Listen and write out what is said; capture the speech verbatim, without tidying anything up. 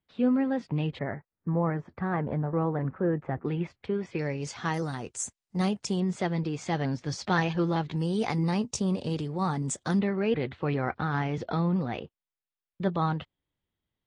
Humorless nature. Moore's time in the role includes at least two series highlights, nineteen seventy-seven's The Spy Who Loved Me and nineteen eighty-one's Underrated For Your Eyes Only. The Bond